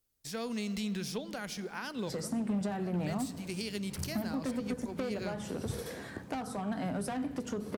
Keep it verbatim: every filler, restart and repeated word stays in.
Zoon, indien de zondaars u aanlokken, mensen die de Heer'i niet kennen, als die je proberen